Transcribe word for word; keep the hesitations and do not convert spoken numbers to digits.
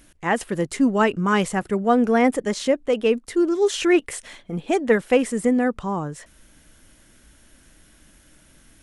As for the two white mice, after one glance at the ship, they gave two little shrieks and hid their faces in their paws.